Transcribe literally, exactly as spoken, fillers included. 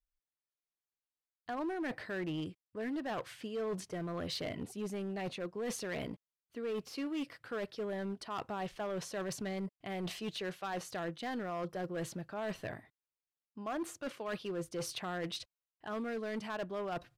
Elmer McCurdy learned about field demolitions using nitroglycerin through a two-week curriculum taught by fellow serviceman and future five-star general Douglas MacArthur. Months before he was discharged, Elmer learned how to blow up